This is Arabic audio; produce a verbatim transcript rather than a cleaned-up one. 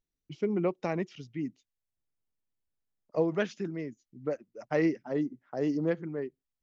الفيلم اللي هو بتاع نيد فور سبيد او الباشا تلميذ ب- حقيقي حقيقي حقيقي مية في المية.